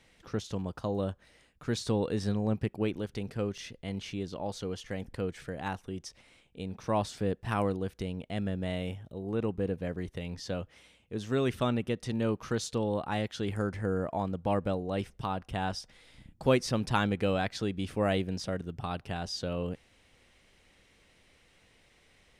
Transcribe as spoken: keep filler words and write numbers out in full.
Crystal McCullough. Crystal is an Olympic weightlifting coach, and she is also a strength coach for athletes in CrossFit, powerlifting, M M A, a little bit of everything. So it was really fun to get to know Crystal. I actually heard her on the Barbell Life podcast quite some time ago, actually, before I even started the podcast. So